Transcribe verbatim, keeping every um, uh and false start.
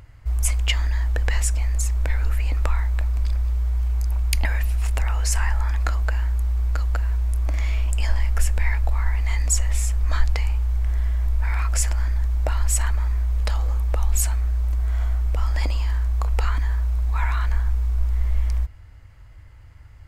Cinchona pubescens, Peruvian bark. Erythroxylon coca, coca. Ilex paraguarinensis, mate. Meroxylon balsamum, tolu balsam. Paulinia cupana, guarana.